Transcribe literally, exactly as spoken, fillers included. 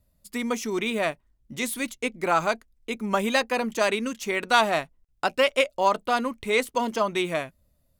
ਦੀ ਮਸ਼ਹੂਰੀ ਹੈ ਜਿਸ ਵਿੱਚ ਇੱਕ ਗ੍ਰਾਹਕ ਇੱਕ ਮਹਿਲਾ ਕਰਮਚਾਰੀ ਨੂੰ ਛੇੜਦਾ ਹੈ ਅਤੇ ਇਹ ਔਰਤਾਂ ਨੂੰ ਠੇਸ ਪਹੁੰਚਾਉਂਦੀ ਹੈ।